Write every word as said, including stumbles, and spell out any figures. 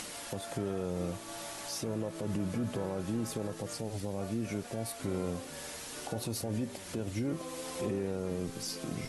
Parce que euh, si on n'a pas de but dans la vie, si on n'a pas de sens dans la vie, je pense que qu'on se sent vite perdu et euh,